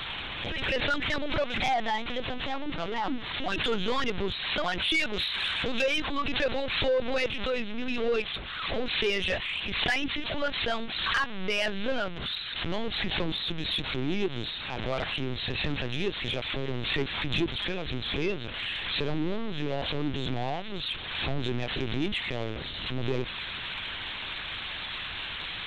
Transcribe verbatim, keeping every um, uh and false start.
A impressão que tem algum problema. É, dá a impressão que tem algum problema. Muitos ônibus são antigos. O veículo que pegou fogo é de dois mil e oito, ou seja, está em circulação há dez anos. Não que são substituídos, agora que os sessenta dias que já foram pedidos pelas empresas, serão onze ônibus novos, onze metros e vinte, que é o modelo